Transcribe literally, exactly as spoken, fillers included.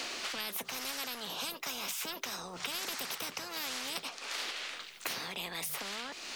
わずかながらに変化や進化を受け入れてきたとはいえ、これはそう